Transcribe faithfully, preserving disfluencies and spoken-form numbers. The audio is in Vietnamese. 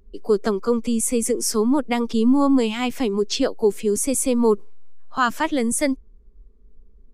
của Tổng công ty xây dựng số một đăng ký mua mười hai phẩy một triệu cổ phiếu xê xê một. Hòa Phát lấn sân.